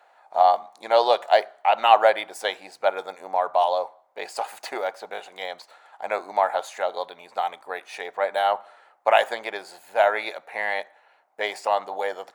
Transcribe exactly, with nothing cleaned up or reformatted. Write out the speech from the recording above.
Um, you know, look, I, I'm not ready to say he's better than Oumar Ballo based off of two exhibition games. I know Oumar has struggled and he's not in great shape right now, but I think it is very apparent based on the way that the